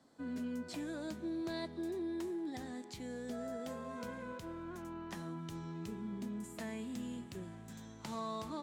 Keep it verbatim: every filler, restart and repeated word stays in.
Trước mắt là trời tòng say hò